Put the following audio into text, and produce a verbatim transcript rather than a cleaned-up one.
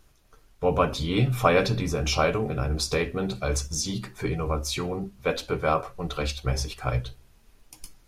Bombardier feierte diese Entscheidung in einem Statement als „Sieg für Innovation, Wettbewerb und Rechtmäßigkeit“.